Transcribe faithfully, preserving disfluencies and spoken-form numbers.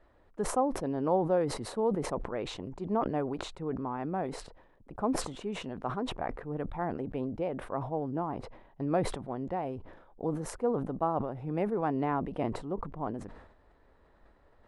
The Sultan and all those who saw this operation did not know which to admire most, the constitution of the hunchback who had apparently been dead for a whole night and most of one day, or the skill of the barber whom everyone now began to look upon as a